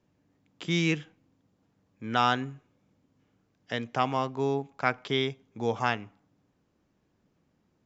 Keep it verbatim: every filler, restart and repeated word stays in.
Kheer Naan and Tamago Kake Gohan